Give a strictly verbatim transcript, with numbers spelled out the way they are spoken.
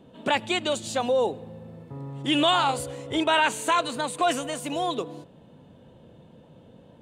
Para que Deus te chamou? E nós, embaraçados nas coisas desse mundo,